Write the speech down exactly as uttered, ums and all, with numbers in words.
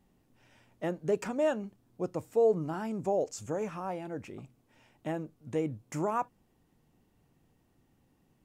And they come in with the full nine volts, very high energy, and they drop